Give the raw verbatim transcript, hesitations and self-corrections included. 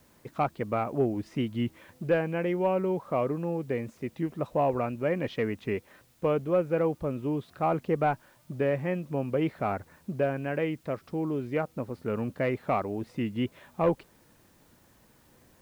ښه کې به واوسیږي. د نړیوالو ښارونو د انسټیټیوټ لخوا وړاندوینه شوې چې په دوه زره پنځوس کال کې به د هند ممبئی ښار د نړۍ تر ټولو زیات نفوس لرونکی ښار واوسیږي او